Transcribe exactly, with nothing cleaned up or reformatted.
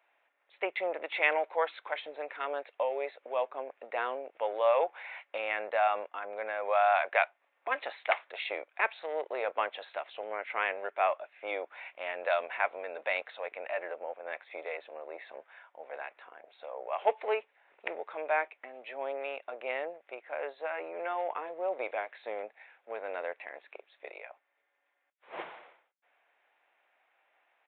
Stay tuned to the channel. Of course, questions and comments always welcome down below. And um, I'm going to, uh, I've got a bunch of stuff to shoot. Absolutely a bunch of stuff. So I'm going to try and rip out a few and um, have them in the bank so I can edit them over the next few days and release them over that time. So uh, hopefully you will come back and join me again, because uh, you know I will be back soon with another Terranscapes video.